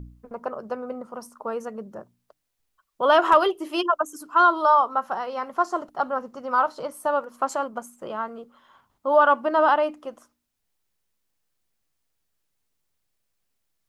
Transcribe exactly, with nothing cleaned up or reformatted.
انا كان قدامي مني فرص كويسه جدا والله، وحاولت فيها بس سبحان الله ما ف... يعني فشلت قبل ما تبتدي، ما اعرفش ايه السبب الفشل، بس يعني هو ربنا بقى رايد كده.